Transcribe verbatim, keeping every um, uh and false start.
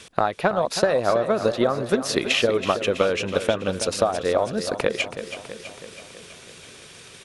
I cannot say, however, that young Vincy showed much aversion to feminine society on this occasion.